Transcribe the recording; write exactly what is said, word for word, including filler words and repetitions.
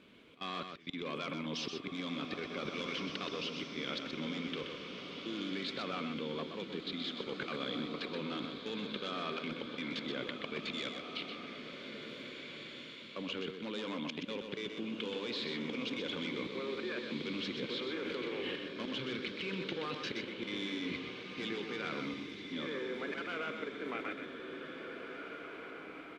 ha accedido a darnos su opinión acerca de los resultados que hasta el momento le está dando la prótesis colocada en Barcelona contra la impotencia que padecía. Vamos a ver, ¿cómo le llamamos? Señor P. S. Buenos días, amigo. Buenos días. Buenos días. Vamos a ver, ¿qué tiempo hace que, que le operaron, señor? Eh, mañana eran tres semanas.